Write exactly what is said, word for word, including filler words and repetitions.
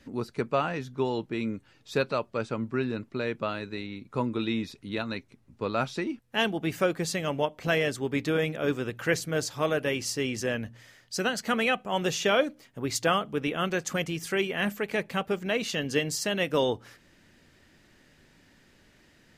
with Kabai's goal being set up by some brilliant play by the Congolese Yannick Bolasie. And we'll be focusing on what players will be doing over the Christmas holiday season. So that's coming up on the show. And we start with the under twenty-three Africa Cup of Nations in Senegal.